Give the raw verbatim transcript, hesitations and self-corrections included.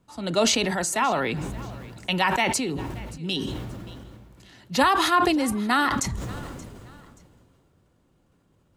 also negotiated her salary and got that too. Me. Job hopping is not